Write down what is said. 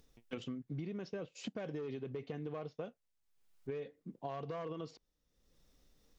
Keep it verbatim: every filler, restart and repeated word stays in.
düşünüyorsun? Biri mesela süper derecede backend'i varsa ve ardı ardına